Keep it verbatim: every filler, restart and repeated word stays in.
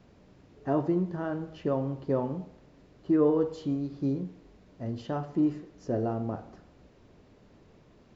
Alvin Tan Cheong Kheng Teo Chee Hean and Shaffiq Selamat